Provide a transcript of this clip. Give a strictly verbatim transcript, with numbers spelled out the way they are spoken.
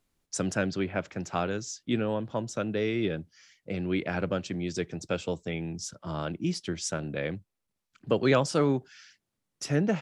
sometimes we have cantatas, you know, on Palm Sunday, and and we add a bunch of music and special things on Easter Sunday. But we also tend to